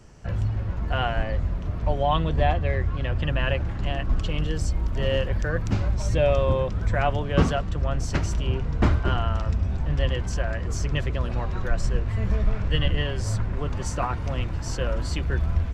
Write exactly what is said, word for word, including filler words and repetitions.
Uh, along with that, there are, you know, kinematic changes that occur. So travel goes up to one sixty, um, and then it's uh, it's significantly more progressive than it is with the stock Link. So super